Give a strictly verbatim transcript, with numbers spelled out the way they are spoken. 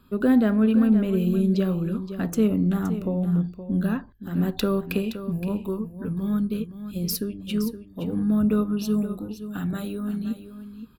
Uganda mulimu emmere ey'enjawulo ate yonna mpoomu nga amatooke, muwogo, lumonde, ensujju, obummonde obuzungu, amayuuni,